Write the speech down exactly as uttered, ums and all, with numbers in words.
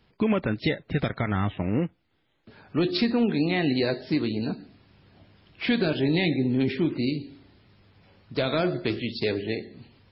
Cú mà tận chế thì tất cả nào sống. Rồi chỉ trong cái nghe liệt gì vậy nè? Chuyện đó riêng cái người suy thì, giá cả bị bị chế về.